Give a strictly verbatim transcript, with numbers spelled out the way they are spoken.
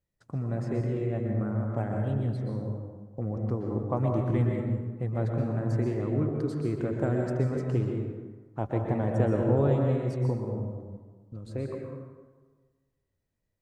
Es como una serie animada para niños o como todo family friendly. Es más como una serie de adultos que trata los temas que afectan a veces a los jóvenes, como, no sé,